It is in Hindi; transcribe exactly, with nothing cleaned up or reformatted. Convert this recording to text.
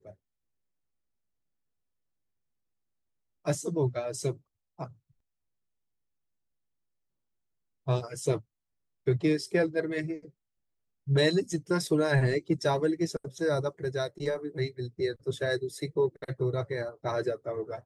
बाय। असब होगा, असब। हाँ। हाँ, असब। क्योंकि इसके अंदर में है, मैंने जितना सुना है कि चावल की सबसे ज्यादा प्रजातियां भी वही मिलती है, तो शायद उसी को कटोरा के कहा जाता होगा।